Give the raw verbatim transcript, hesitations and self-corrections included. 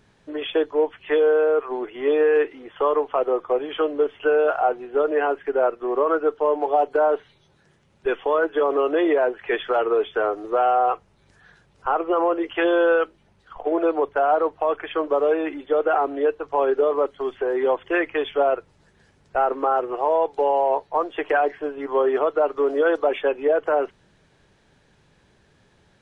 میشه گفت که روحیه ایثار و فداکاریشون مثل عزیزانی هست که در دوران دفاع مقدس دفاع جانانه ای از کشور داشتن و هر زمانی که خون مطهر و پاکشون برای ایجاد امنیت پایدار و توسعه یافته کشور در مرزها با آنچه که عکس زیبایی ها در دنیای بشریت هست